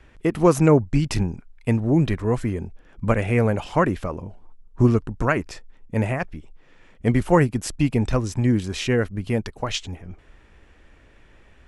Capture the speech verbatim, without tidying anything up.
It was no beaten and wounded ruffian, but a hale and hearty fellow, who looked bright and happy, and before he could speak and tell his news, the sheriff began to question him.